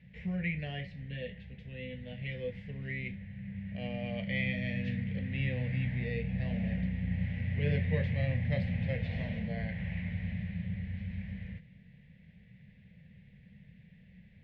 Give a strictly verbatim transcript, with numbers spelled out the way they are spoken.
pretty nice mix between the Halo three uh, and Emil E V A helmet, with of course my own custom touches on the back.